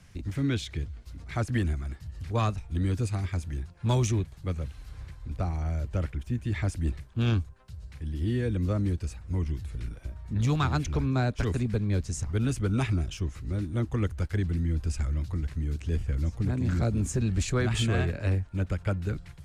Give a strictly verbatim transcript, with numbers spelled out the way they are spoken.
في مشكل حاسبينها معنا واضح ال مئة وتسعة حاسبينها موجود بالضبط نتاع طارق الفتيتي حاسبينها اللي هي النظام مئة وتسعة موجود في اليوم عندكم تقريبا مئة وتسعة بالنسبه لنا شوف لا نقول لك تقريبا مئة وتسعة ولا نقول لك مئة وثلاثة ولا نقول لك يعني خاد نسل بشوي بشوي ايه نتقدم